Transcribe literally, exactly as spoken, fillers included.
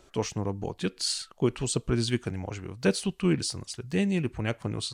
точно работят, които са предизвикани може би в детството или са наследени или по някаква